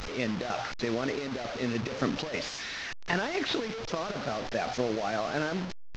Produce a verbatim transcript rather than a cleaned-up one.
end up. They want to end up in a different place. And I actually thought about that for a while, and I'm